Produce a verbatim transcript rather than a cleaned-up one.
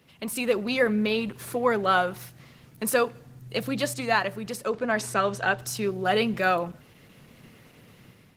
and see that we are made for love. And so if we just do that, if we just open ourselves up to letting go